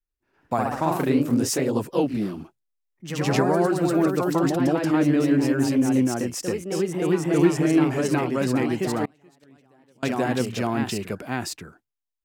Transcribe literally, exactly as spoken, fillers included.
by profiting from the sale of opium. Gerard's was one of the first multi-millionaires in the United States, though his name has not resonated throughout like that of John Jacob Astor.